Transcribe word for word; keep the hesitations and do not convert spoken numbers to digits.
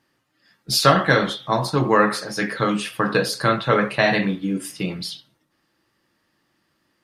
Starkovs also works as a coach for the Skonto Academy youth teams.